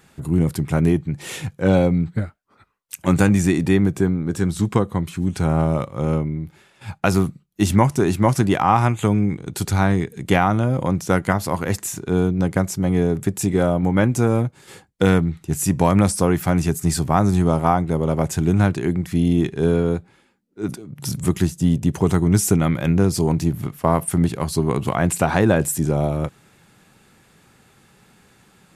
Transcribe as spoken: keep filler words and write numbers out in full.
Grün auf dem Planeten. Ähm, ja. Und dann diese Idee mit dem mit dem Supercomputer. Ähm, also ich mochte ich mochte die A-Handlung total gerne und da gab es auch echt äh, eine ganze Menge witziger Momente. Ähm, jetzt die Bäumler-Story fand ich jetzt nicht so wahnsinnig überragend, aber da war T'Lyn halt irgendwie äh, wirklich die die Protagonistin am Ende so und die war für mich auch so so eins der Highlights dieser